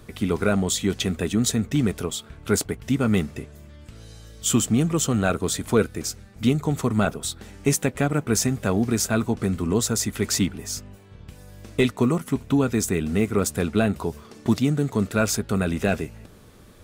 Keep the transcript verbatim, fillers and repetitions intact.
kilogramos y ochenta y un centímetros, respectivamente. Sus miembros son largos y fuertes, bien conformados. Esta cabra presenta ubres algo pendulosas y flexibles. El color fluctúa desde el negro hasta el blanco, pudiendo encontrarse tonalidades